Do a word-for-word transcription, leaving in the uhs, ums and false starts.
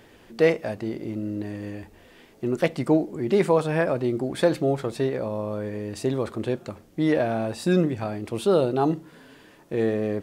I dag er det en, en rigtig god idé for os at have, og det er en god salgsmotor til at sælge vores koncepter. Vi er, siden vi har introduceret N A M,